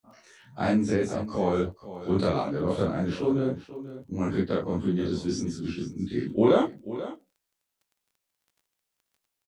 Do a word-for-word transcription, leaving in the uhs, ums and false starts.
einen Sales-Up-Call runterladen. Der läuft dann eine Stunde und man kriegt da komprimiertes Wissen zu bestimmten Themen. Oder? Oder?